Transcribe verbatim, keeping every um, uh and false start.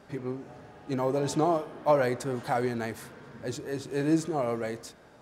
people, you know, that it's not all right to carry a knife. It's, it's, it is not all right.